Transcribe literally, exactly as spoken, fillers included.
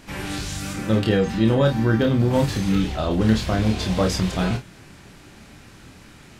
Okay, you know what? We're gonna move on to the uh, winner's final to buy some time.